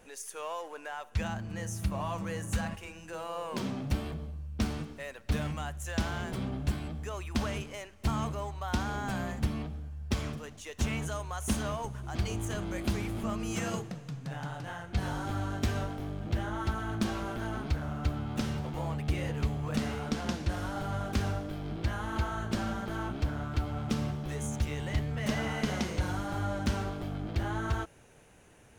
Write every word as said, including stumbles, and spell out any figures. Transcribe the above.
This tour when I've gotten as far as I can go, and I've done my time. Go your way and I'll go mine. You put your chains on my soul, I need to break free from you. Na na na na na na na na. I wanna get away. Na na na na na na na. This is killing me.